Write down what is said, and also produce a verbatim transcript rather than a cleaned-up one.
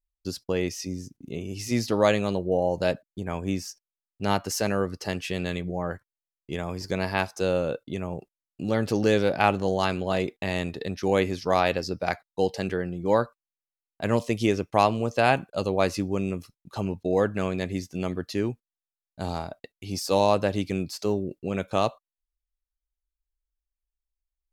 his place. He's he sees the writing on the wall that, you know, he's not the center of attention anymore. You know, he's gonna have to, you know, learn to live out of the limelight and enjoy his ride as a backup goaltender in New York. I don't think he has a problem with that. Otherwise, he wouldn't have come aboard knowing that he's the number two. Uh, he saw that he can still win a cup.